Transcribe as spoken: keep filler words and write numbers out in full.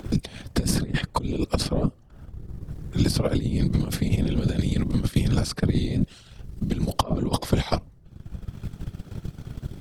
تسريح كل الأسرى الإسرائيليين بما فيهم المدنيين وبما فيهم العسكريين بالمقابل وقف الحرب.